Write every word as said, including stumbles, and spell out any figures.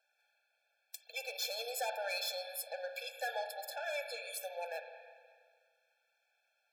You can chain these operations and repeat them multiple times or use them one at